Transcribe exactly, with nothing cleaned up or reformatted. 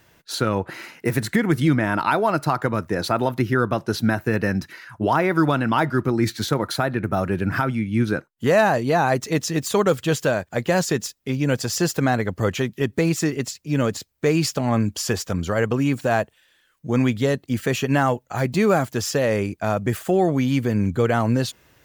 So if it's good with you, man, I want to talk about this. I'd love to hear about this method and why everyone in my group, at least, is so excited about it and how you use it. Yeah, yeah. It's it's it's sort of just a, I guess it's, you know, it's a systematic approach. It, it base, it's, you know, it's based on systems, right? I believe that when we get efficient, now I do have to say, uh, before we even go down this